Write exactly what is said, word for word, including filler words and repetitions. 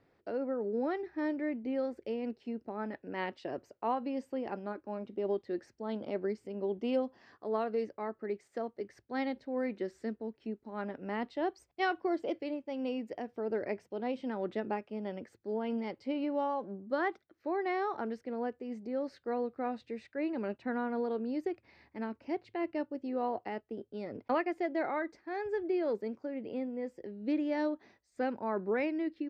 over one hundred deals and coupon matchups. Obviously, I'm not going to be able to explain every single deal. A lot of these are pretty self-explanatory, just simple coupon matchups. Now, of course, if anything needs a further explanation, I will jump back in and explain that to you all. But for now, I'm just going to let these deals scroll across your screen. I'm going to turn on a little music, and I'll catch back up with you all at the end. Now, like I said, there are tons of deals included in this video. Some are brand new coupons